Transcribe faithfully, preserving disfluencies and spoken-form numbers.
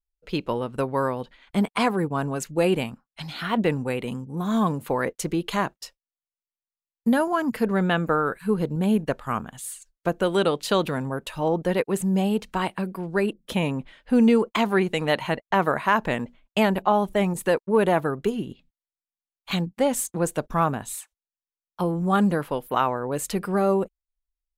people of the world, and everyone was waiting, and had been waiting long for it to be kept. No one could remember who had made the promise, but the little children were told that it was made by a great king who knew everything that had ever happened and all things that would ever be. And this was the promise. A wonderful flower was to grow